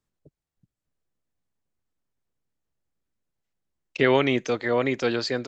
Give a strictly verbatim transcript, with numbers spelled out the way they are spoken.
Qué bonito, qué bonito. Yo siento